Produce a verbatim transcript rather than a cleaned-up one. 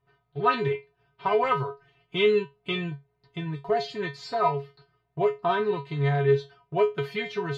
lending. However, in, in, in the question itself, what I'm looking at is what the future is